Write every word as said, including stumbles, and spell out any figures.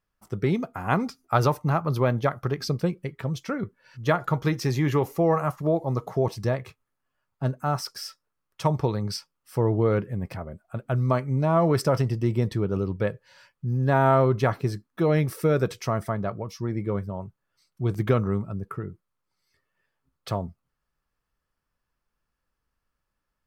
the beam, and, as often happens when Jack predicts something, it comes true. Jack completes his usual fore and aft walk on the quarterdeck and asks Tom Pullings for a word in the cabin. And, and Mike, now we're starting to dig into it a little bit. Now Jack is going further to try and find out what's really going on with the gunroom and the crew. Tom.